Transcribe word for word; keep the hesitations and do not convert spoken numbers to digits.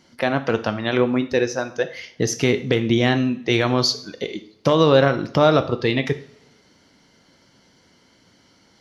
mexicana, pero también algo muy interesante es que vendían, digamos, eh, todo era, toda la proteína que